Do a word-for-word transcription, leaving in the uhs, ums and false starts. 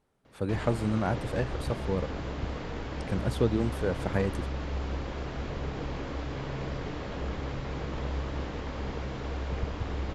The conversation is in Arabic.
فجه حظي ان انا قعدت في اخر صف ورا. كان اسود يوم في في حياتي.